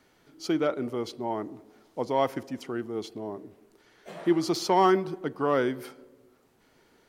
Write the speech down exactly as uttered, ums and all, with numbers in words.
See that in verse nine, Isaiah fifty-three, verse nine. He was assigned a grave